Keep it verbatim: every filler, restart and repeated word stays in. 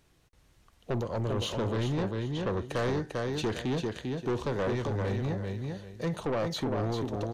Onder andere Slovenië, Slowakije, Tsjechië, Bulgarije, Roemenië en Kroatië behoren tot de